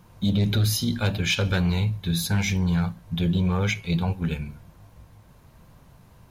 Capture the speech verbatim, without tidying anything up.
Il est aussi à de Chabanais, de Saint-Junien, de Limoges et d'Angoulême.